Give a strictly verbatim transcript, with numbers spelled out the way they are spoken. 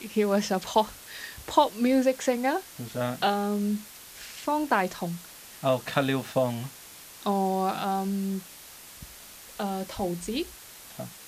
he was a pop pop music singer. Who's that? Um, Fang Daitong. Oh, Khalil Fong. Or um, uh, Tao Zi.